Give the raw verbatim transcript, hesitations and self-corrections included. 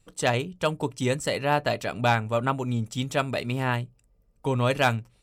cháy trong cuộc chiến xảy ra tại Trảng Bàng vào năm một nghìn chín trăm bảy mươi hai. Cô nói rằng